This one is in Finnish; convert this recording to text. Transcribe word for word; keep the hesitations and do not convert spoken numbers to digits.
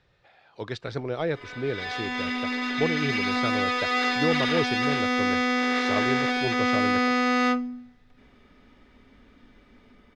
Oikeastaan semmoinen ajatus mieleen siitä, että moni ihminen sanoo, että joo, mä voisin mennä tuonne salille, kuntosalille,